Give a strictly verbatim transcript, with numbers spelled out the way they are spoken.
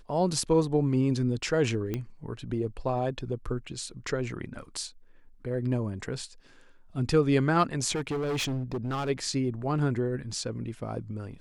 All disposable means in the Treasury were to be applied to the purchase of Treasury notes, bearing no interest, until the amount in circulation did not exceed one hundred seventy-five million